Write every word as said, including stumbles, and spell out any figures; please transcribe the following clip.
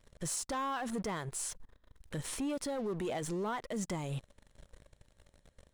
the star of the dance. The theatre will be as light as day.